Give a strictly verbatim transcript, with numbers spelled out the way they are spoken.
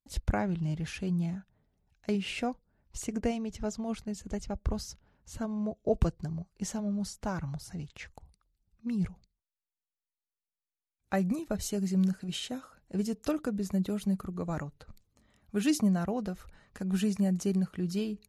правильное решение. А еще всегда иметь возможность задать вопрос самому опытному и самому старому советчику — миру. Одни во всех земных вещах видят только безнадежный круговорот. В жизни народов, как в жизни отдельных людей,